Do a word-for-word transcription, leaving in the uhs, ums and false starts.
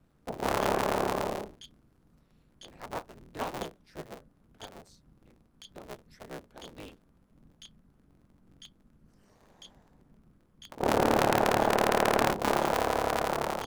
How about the double trigger pedals? Double trigger pedal D.